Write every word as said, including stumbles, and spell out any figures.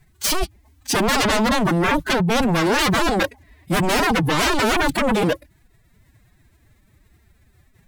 C, சென்னையில வாங்கின இந்த லோக்கல் பீர் நல்லாதான் இல்லை. என்னால அந்த வாயிலே வைக்க முடியல.